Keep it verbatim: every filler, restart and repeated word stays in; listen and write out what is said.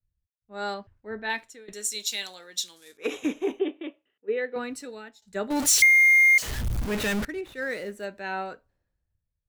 Well, we're back to a Disney Channel original movie. We are going to watch Double T- which I'm pretty sure is about